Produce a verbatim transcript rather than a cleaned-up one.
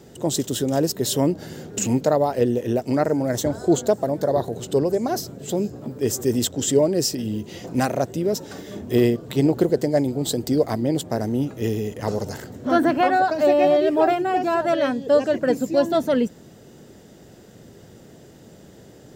constitucionales que son pues, un traba, el, la, una remuneración justa para un trabajo justo. Lo demás son este, discusiones y narrativas eh, que no creo que tenga ningún sentido, a menos para mí, eh, abordar. Consejero, eh, Morena ya adelantó que el presupuesto solicitado